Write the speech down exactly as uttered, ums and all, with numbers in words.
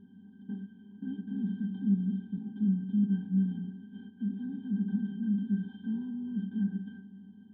Ray is indeed Giba's name, and Ellie had the consonant is a Star Wars character.